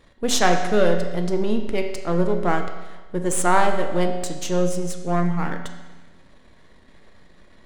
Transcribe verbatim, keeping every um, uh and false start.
Wish I could, and Demi picked a little bud with a sigh that went to Josie's warm heart.